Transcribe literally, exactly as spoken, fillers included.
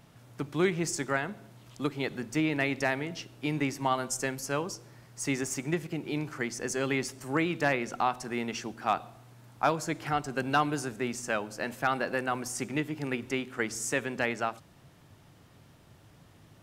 The blue histogram, looking at the D N A damage in these myelin stem cells, sees a significant increase as early as three days after the initial cut. I also counted the numbers of these cells and found that their numbers significantly decreased seven days after.